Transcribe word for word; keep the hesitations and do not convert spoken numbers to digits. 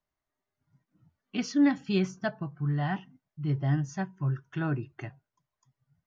Es una fiesta popular de danza folclórica.